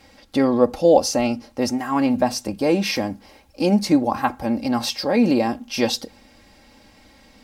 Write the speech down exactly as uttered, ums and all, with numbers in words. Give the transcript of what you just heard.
do a report saying there's now an investigation into what happened in Australia just